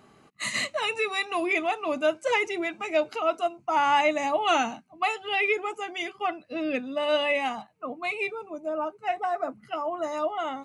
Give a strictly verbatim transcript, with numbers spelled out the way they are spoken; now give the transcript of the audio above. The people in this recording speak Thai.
ทั้งชีวิตหนูคิดว่าหนูจะใช้ชีวิตไปกับเขาจนตายแล้วอะ ไม่เคยคิดว่าจะมีคนอื่นเลยอะ หนูไม่คิดว่าหนูจะรักใครได้แบบเขาแล้วอะ